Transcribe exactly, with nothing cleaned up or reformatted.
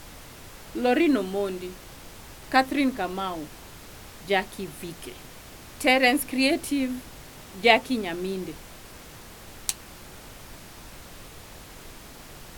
Lauren Omondi, Catherine Kamau, Jackie Vike, Terence Creative, Jackie Nyaminde.